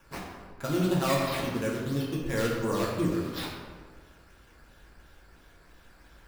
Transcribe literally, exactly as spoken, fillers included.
Come into the house to see that everything is prepared for our tour.